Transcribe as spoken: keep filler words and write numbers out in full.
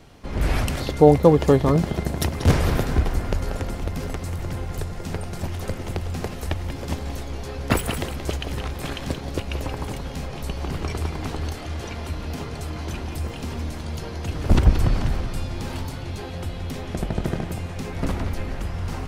Spawn kill me three times.